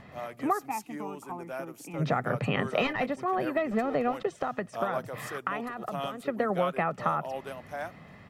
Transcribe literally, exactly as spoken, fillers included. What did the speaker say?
Uh, More fashionable colors and jogger pants. And I just want to let you guys know they don't just stop at scrubs. Uh, like I have a bunch of their workout tops.